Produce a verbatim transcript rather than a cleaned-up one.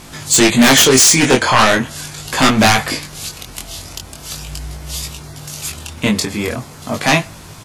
So you can actually see the card come back into view. Okay?